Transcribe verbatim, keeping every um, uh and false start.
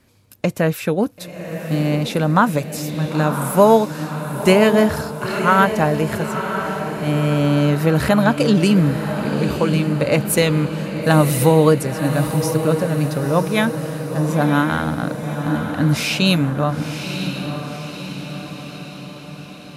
את האפשרות של המוות, זאת אומרת, לעבור דרך התהליך הזה. ולכן רק אלים יכולים בעצם לעבור את זה. זאת אומרת, אנחנו מסתכלות על המיתולוגיה, אז האנשים, לא...